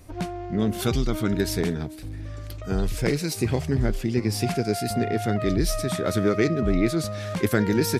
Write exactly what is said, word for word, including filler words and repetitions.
nur ein Viertel davon gesehen habt. Äh, Faces, die Hoffnung hat viele Gesichter, das ist eine evangelistische, also wir reden über Jesus, evangelistisch,